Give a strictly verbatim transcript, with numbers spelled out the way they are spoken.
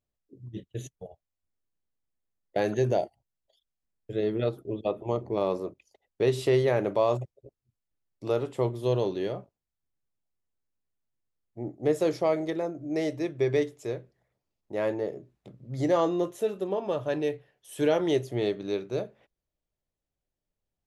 Bitti. Bence de süreyi biraz uzatmak lazım. Ve şey yani bazıları çok zor oluyor. M- Mesela şu an gelen neydi? Bebekti. Yani yine anlatırdım ama hani sürem yetmeyebilirdi.